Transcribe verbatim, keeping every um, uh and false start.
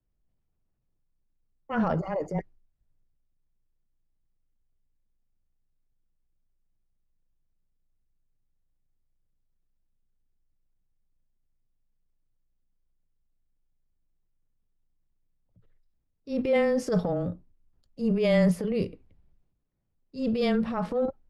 大好家的家。一边是红，一边是绿，一边怕风，